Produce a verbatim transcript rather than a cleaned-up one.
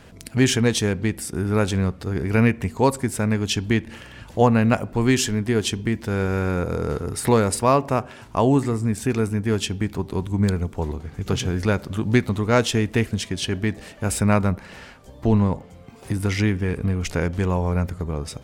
više neće biti izrađeni od granitnih kockica, nego će biti onaj povišeni dio će biti e, sloj asfalta, a uzlazni, silazni dio će biti od, od gumirane podloge. I to će izgledati bitno drugačije i tehnički će biti, ja se nadam, puno izdrživije nego što je bila ova varijanta koja je bila do sada.